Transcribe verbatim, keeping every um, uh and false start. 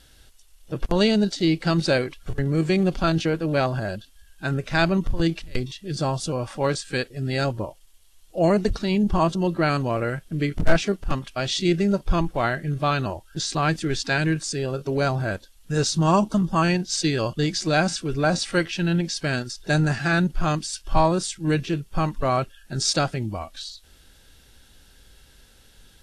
The pulley in the T comes out for removing the plunger at the wellhead, and the cabin pulley cage is also a force fit in the elbow. Or the clean potable groundwater can be pressure pumped by sheathing the pump wire in vinyl to slide through a standard seal at the wellhead. This small compliant seal leaks less with less friction and expense than the hand pump's polished rigid pump rod and stuffing box.